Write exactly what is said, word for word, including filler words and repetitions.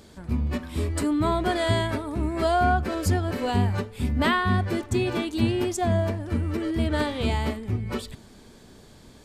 Tout mon bonheur, oh, qu'on se revoit, ma petite église, les mariages.